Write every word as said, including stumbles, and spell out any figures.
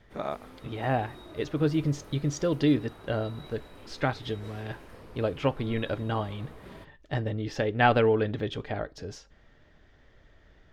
Uh, yeah, it's because you can you can still do the um, the stratagem where you like drop a unit of nine, and then you say now they're all individual characters.